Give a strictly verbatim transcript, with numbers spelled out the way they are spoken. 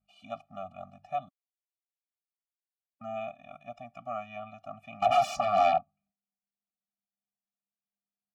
helt nödvändigt heller. Jag tänkte bara ge en liten fingervisning här.